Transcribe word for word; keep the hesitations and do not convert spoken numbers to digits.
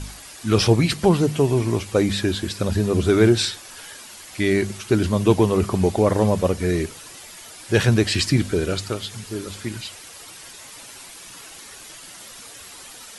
Los obispos de todos los países están haciendo los deberes que usted les mandó cuando les convocó a Roma para que dejen de existir pederastas entre las filas.